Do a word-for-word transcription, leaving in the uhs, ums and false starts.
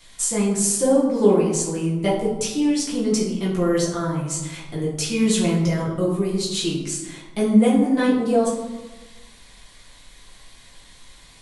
sang so gloriously that the tears came into the emperor's eyes, and the tears ran down over his cheeks. And then the nightingales